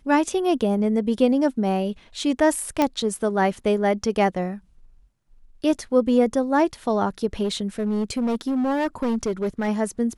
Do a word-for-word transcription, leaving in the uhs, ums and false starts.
Writing again in the beginning of May, she thus sketches the life they led together. It will be a delightful occupation for me to make you more acquainted with my husband's